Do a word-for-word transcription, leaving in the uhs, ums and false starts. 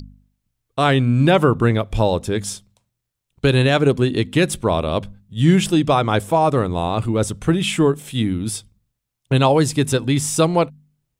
I never bring up politics, but inevitably it gets brought up, usually by my father-in-law, who has a pretty short fuse and always gets at least somewhat